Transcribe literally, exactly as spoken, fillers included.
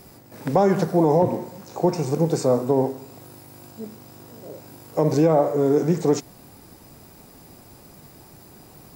Маю таку нагоду, хочу звернутися до Андрія Вікторовича.